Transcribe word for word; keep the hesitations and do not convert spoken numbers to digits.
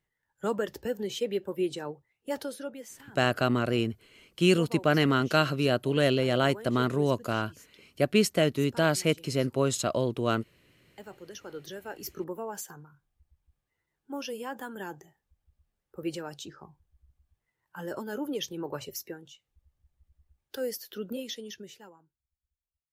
Robert pewny siebie powiedział, ja to zrobię sam. Pääkamariin, kiiruhti panemaan kahvia tulelle ja laittamaan ruokaa ja pistäytyi taas hetkisen poissa oltuaan. Ewa podeszła do drzewa i spróbowała sama. Może ja dam radę, powiedziała cicho. Ale ona również nie mogła się wspiąć. To jest trudniejsze niż myślałam.